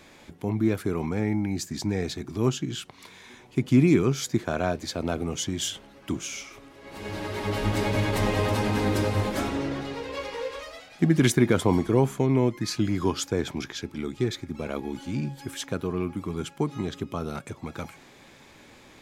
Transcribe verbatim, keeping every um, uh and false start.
Εκπομπή αφιερωμένη στις νέες εκδόσεις και κυρίως στη χαρά της ανάγνωσης τους. Δημήτρης Τρίκας στο μικρόφωνο, τις λιγοστές μουσικές επιλογές και την παραγωγή και φυσικά το ρόλο του οικοδεσπότη, μιας και πάντα έχουμε κάποιο